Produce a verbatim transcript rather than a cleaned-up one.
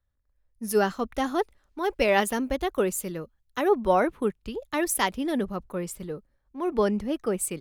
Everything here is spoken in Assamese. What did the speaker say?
যোৱা সপ্তাহত মই পেৰাজাম্প এটা কৰিছিলোঁ আৰু বৰ ফূৰ্তি আৰু স্বাধীন অনুভৱ কৰিছিলোঁ, মোৰ বন্ধুৱে কৈছিল।